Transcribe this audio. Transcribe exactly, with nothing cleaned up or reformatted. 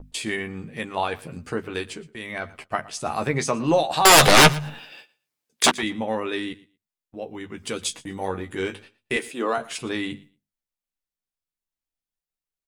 fortune in life and privilege of being able to practice that. I think it's a lot harder to be morally, what we would judge to be morally good, if you're actually